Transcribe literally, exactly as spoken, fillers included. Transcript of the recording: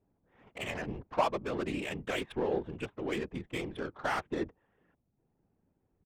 and probability and dice rolls and just the way that these games are crafted,